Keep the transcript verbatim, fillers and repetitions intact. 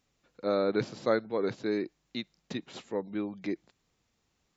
uh there's a signboard that say eat tips from Bill-Gates.